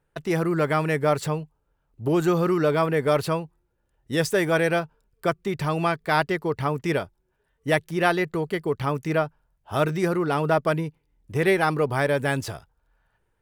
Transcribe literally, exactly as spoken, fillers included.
जातीहरू लगाउने गर्छौँ, बोझोहरू लगाउने गर्छौँ, यस्तै गरेर कत्ति ठाउँमा काटेको ठाउँतिर या किराले टोकेको ठाउँतिर हर्दीहरू लाउँदा पनि धेरै राम्रो भएर जान्छ।